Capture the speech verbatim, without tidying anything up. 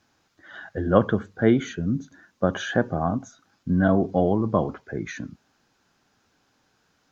A lot of patience, but shepherds know all about patience.